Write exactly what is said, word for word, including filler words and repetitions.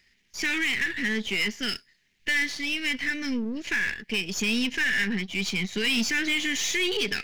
肖瑞安排的角色，但是因为他们无法给嫌疑犯安排剧情，所以肖金是失忆的。